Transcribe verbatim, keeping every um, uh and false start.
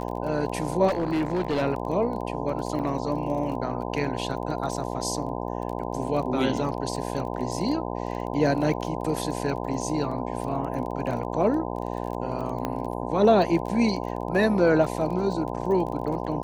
Euh, tu vois, au niveau de l'alcool, tu vois, nous sommes dans un monde dans lequel chacun a sa façon de pouvoir, par oui. exemple, se faire plaisir. Il y en a qui peuvent se faire plaisir en buvant un peu d'alcool. Euh, voilà, et puis même euh, la fameuse drogue dont on